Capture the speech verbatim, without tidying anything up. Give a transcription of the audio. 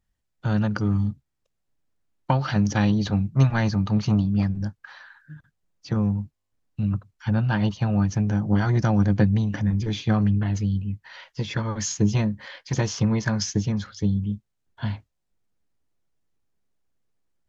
呃那个包含在一种另外一种东西里面的。就嗯，可能哪一天我真的我要遇到我的本命，可能就需要明白这一点，就需要实践，就在行为上实践出这一点。哎。